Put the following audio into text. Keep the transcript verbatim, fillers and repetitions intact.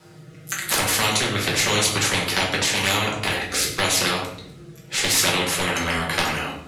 Confronted with a choice between cappuccino and espresso, she settled for an Americano.